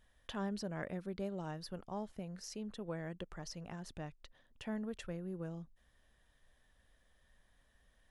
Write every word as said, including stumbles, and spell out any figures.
Times in our everyday lives when all things seem to wear a depressing aspect, turn which way we will.